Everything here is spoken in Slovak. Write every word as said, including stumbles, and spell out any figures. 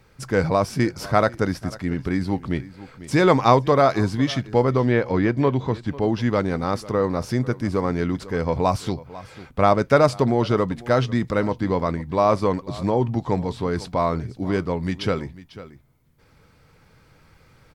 hlasy s charakteristickými prízvukmi. Cieľom autora je zvýšiť povedomie o jednoduchosti používania nástrojov na syntetizovanie ľudského hlasu. Práve teraz to môže robiť každý premotivovaný blázon s notebookom vo svojej spálni, uviedol Micheli.